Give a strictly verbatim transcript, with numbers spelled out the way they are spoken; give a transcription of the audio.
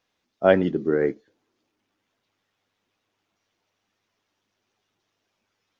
I need a break.